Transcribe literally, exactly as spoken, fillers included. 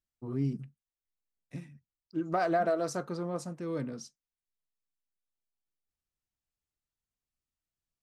Uy, va, la verdad los tacos son bastante buenos.